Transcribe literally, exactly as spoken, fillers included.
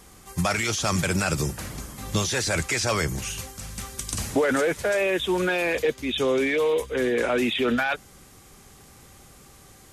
barrio San Bernardo. Don César, ¿qué sabemos? Bueno, este es un eh, episodio eh, adicional